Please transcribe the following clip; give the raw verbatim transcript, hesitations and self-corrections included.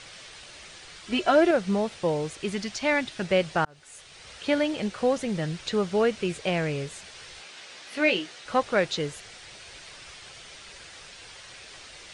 The odor of mothballs is a deterrent for bed bugs, killing and causing them to avoid these areas. three. Cockroaches.